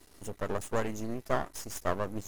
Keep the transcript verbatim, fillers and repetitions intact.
cioè per la sua rigidità si stava vicino